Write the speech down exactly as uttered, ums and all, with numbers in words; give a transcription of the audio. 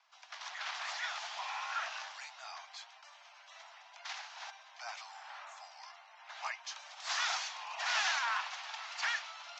Ring out. Battle for light.